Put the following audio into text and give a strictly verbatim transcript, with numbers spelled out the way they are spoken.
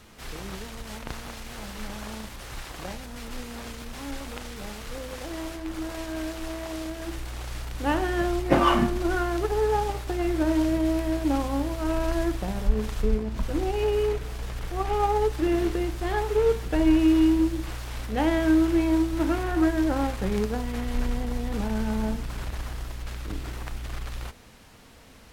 Down in the harbor of Havana.